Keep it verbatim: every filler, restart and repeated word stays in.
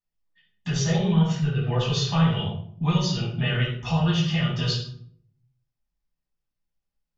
The same month the divorce was final, Wilson married Polish Countess